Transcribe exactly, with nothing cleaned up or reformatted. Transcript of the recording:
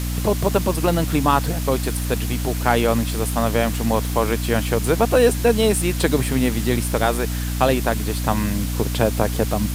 Po, potem pod względem klimatu, jak ojciec w te drzwi puka i one się zastanawiają, czy mu otworzyć i on się odzywa, to, jest, to nie jest nic, czego byśmy nie widzieli sto razy, ale i tak gdzieś tam, kurczę, takie tam